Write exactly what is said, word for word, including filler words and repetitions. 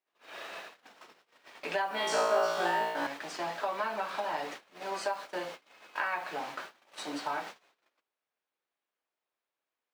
Ik laat mensen ook wel eens geluid maken. Ze zeggen gewoon, maak maar geluid. Een heel zachte A-klank. Soms hard.